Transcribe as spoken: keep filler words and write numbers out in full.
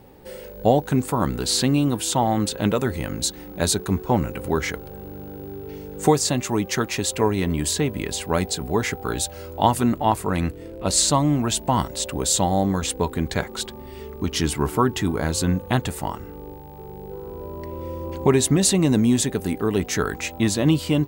All confirm the singing of psalms and other hymns as a component of worship. fourth century church historian Eusebius writes of worshipers often offering a sung response to a psalm or spoken text, which is referred to as an antiphon. What is missing in the music of the early church is any hint